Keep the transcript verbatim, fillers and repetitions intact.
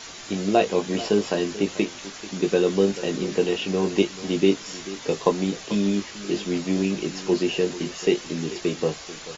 In light of recent scientific developments and international de- debates, the committee is reviewing its position, it said in its paper.